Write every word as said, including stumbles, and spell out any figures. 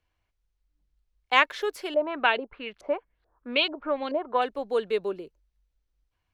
একশো ছেলেমেয়ে বাড়ি ফিরছে মেঘভ্রমণের গল্প বলবে বলে